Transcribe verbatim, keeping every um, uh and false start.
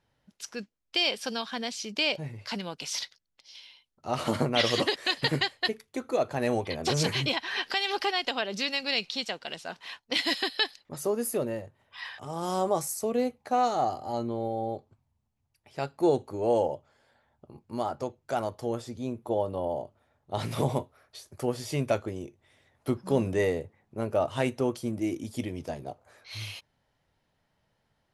作って、その話ではい。金儲けする。ああ、なるほど。結局は金儲けなんそうそう。いですね。や、金儲かないとほら、じゅうねんぐらい消えちゃうからさ。まあそうですよね。ああ、まあそれか、あの、ひゃくおくを、まあどっかの投資銀行の、あの、し投資信託にぶっ込んうん。で、なんか配当金で生きるみたいな。